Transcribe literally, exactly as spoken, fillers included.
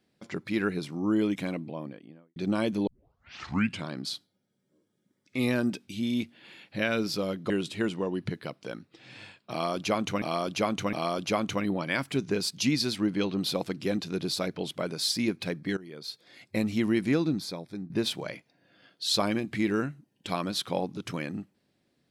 After Peter has really kind of blown it, you know, denied the Lord three times. And he has, uh, here's, here's where we pick up then. Uh, John twenty, uh, John twenty, uh, John twenty-one. After this, Jesus revealed himself again to the disciples by the Sea of Tiberias, and he revealed himself in this way. Simon Peter, Thomas called the twin,